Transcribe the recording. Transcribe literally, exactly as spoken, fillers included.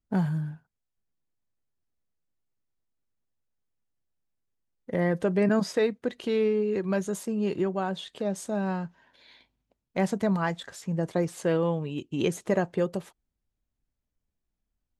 Aham. É, também não sei porque, mas assim, eu acho que essa essa temática assim da traição e, e esse terapeuta